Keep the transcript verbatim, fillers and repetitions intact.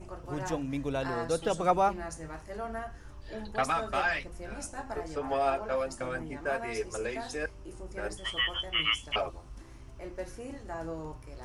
incorporar a sus oficinas de Barcelona un puesto de recepcionista para llevar a cabo la gestión de llamadas y visitas y funciones de soporte administrativo. El perfil, dado que la